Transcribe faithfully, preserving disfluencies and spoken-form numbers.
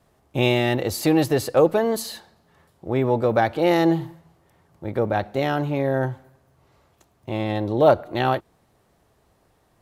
And as soon as this opens, we will go back in, we go back down here, and look, now it